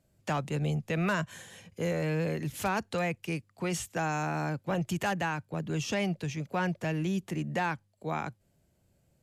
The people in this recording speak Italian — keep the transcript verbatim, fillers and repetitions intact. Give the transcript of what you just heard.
ovviamente, ma eh, il fatto è che questa quantità d'acqua, duecentocinquanta litri d'acqua